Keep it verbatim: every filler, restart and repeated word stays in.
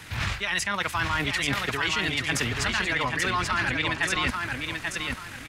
Yeah, and it's kind of like a fine line between yeah, the duration like and the intensity. Sometimes you gotta go a really long time at a medium intensity and